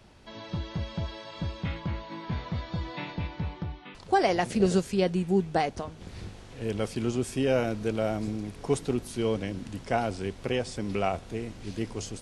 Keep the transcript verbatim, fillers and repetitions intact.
Qual è la filosofia di Wood Beton? È la filosofia della costruzione di case preassemblate ed ecosostenibili